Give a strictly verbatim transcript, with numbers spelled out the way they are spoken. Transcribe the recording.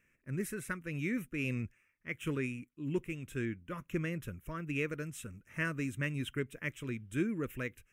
And this is something you've been actually looking to document and find the evidence and how these manuscripts actually do reflect